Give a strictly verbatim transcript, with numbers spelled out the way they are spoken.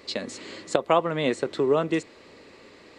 So problem is to run this